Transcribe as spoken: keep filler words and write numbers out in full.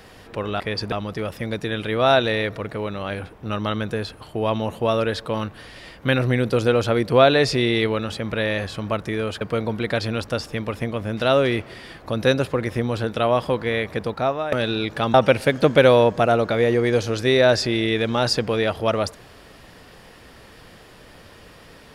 por la que se da la motivación que tiene el rival, eh, porque bueno, hay, normalmente jugamos jugadores con menos minutos de los habituales y bueno, siempre son partidos que pueden complicar si no estás cien por cien concentrado, y contentos porque hicimos el trabajo que, que tocaba. El campo era perfecto, pero para lo que había llovido esos días y demás se podía jugar bastante.